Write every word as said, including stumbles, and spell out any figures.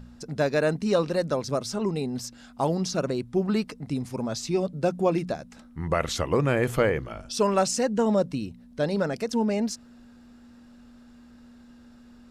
de garantir el dret dels barcelonins a un servei públic d'informació de qualitat. Barcelona F M. Són les set del matí. Tenim en aquests moments